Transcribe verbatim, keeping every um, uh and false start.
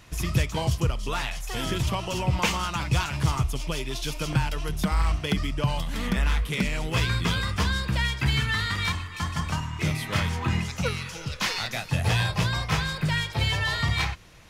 He take off with a blast. There's trouble on my mind, I gotta contemplate. It's just a matter of time, baby doll, and I can't wait. That's right. I got to have it.